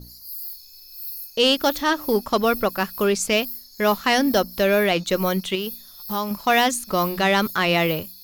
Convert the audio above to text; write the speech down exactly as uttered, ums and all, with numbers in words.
এই কথা সুখবৰ প্ৰকাশ কৰিছে ৰসায়ন দপ্তৰৰ ৰাজ্যমন্ত্ৰী হংসৰাজ গংগাৰাম আয়াৰে।